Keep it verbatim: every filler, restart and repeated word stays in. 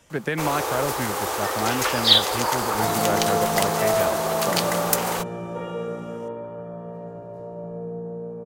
But then Mike rattles me with this stuff, and I understand we have people that live in those that like details.